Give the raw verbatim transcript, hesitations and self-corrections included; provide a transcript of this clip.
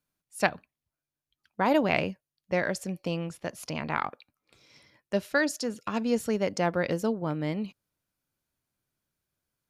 So, right away, there are some things that stand out. The first is obviously that Deborah is a woman